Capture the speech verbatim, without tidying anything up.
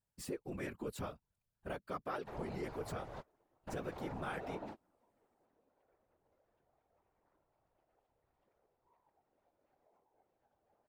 से उमेरको छ र कपाल खोलिएको छ, जबकि मार्टिन